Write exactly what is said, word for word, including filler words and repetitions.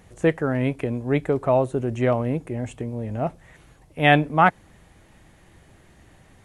thicker ink, and Rico calls it a gel ink, interestingly enough. And my